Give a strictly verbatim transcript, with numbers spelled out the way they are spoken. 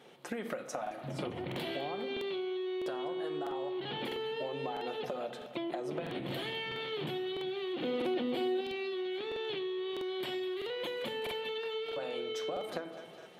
three frets high. So one, down, and now one minor third as a bending. twelve ten,